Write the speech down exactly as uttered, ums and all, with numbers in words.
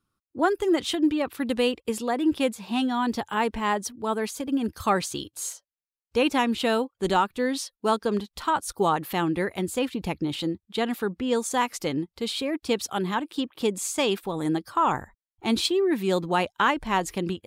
One thing that shouldn't be up for debate is letting kids hang on to iPads while they're sitting in car seats. Daytime show The Doctors welcomed Tot Squad founder and safety technician Jennifer Beal Saxton to share tips on how to keep kids safe while in the car. And she revealed why iPads can be